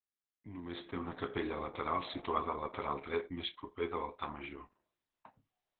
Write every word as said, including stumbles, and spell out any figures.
Només té una capella lateral situada al lateral dret més proper de l'altar major.